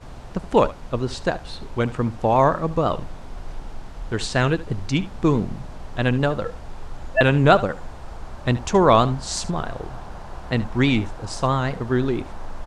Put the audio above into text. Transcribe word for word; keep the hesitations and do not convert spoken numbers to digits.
The foot of the steps went from far above. There sounded a deep boom, and another, and another, and Turan smiled and breathed a sigh of relief.